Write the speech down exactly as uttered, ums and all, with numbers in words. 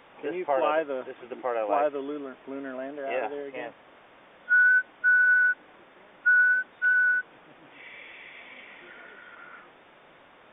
Can you fly the this is the part I fly like. the lunar lunar lander out yeah, of there again? Yeah.